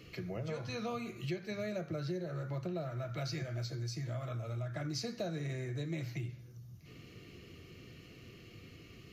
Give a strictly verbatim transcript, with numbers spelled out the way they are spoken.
Qué bueno. Yo te doy, yo te doy la playera, la, la playera me hacen decir ahora, la, la camiseta de, de Messi.